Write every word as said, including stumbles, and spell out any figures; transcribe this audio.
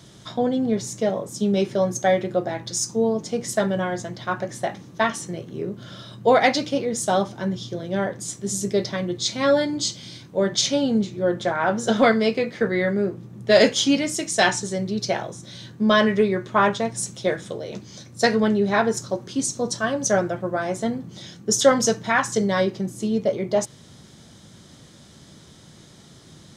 honing your skills. You may feel inspired to go back to school, take seminars on topics that fascinate you, or educate yourself on the healing arts. This is a good time to challenge or change your jobs or make a career move. The key to success is in details. Monitor your projects carefully. The second one you have is called Peaceful Times Are on the Horizon. The storms have passed and now you can see that your destiny